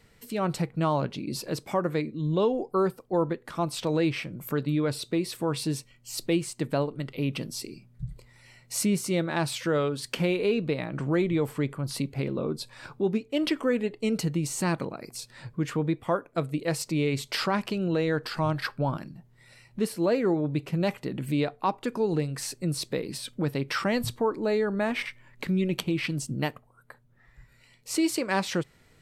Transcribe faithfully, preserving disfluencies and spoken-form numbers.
Raytheon Technologies as part of a low Earth orbit constellation for the U S Space Force's Space Development Agency. C C M Astro's K A band radio frequency payloads will be integrated into these satellites, which will be part of the S D A's Tracking Layer Tranche one. This layer will be connected via optical links in space with a transport layer mesh communications network. C C M Astro